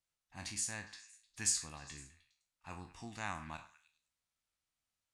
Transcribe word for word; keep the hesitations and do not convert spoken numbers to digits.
And he said, "This will I do. I will pull down my